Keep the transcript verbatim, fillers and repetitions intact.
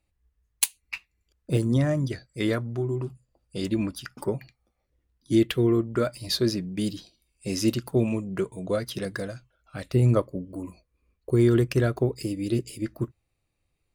Ennyanja eya bbululu eri mu kikko yeetooloddwa ensozi bbiri eziriko omuddo ogwa kiragala ate nga ku ggulu kweyolekerako ebire ebikutte.